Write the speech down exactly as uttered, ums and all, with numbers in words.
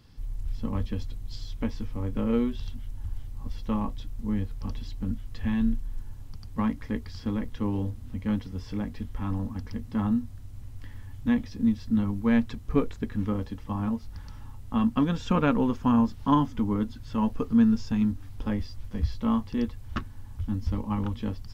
So I just specify those. I'll start with participant ten, right click, select all, I go into the selected panel, I click done. Next it needs to know where to put the converted files. Um, I'm going to sort out all the files afterwards, so I'll put them in the same place they started, and so I will just